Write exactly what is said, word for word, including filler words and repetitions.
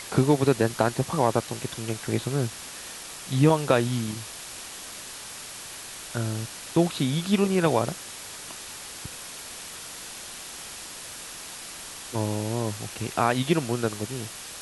그거보다 내, 나한테 확 와닿았던 게 동양 쪽에서는 이왕과 이, 어, 너 혹시 이기룬이라고 알아? 어, 오케이. 아, 이기룬 모른다는 거지?